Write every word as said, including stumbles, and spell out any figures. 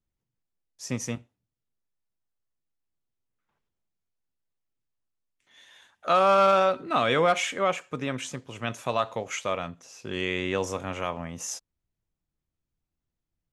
Sim, sim. Ah, não, eu acho, eu acho que podíamos simplesmente falar com o restaurante e eles arranjavam isso.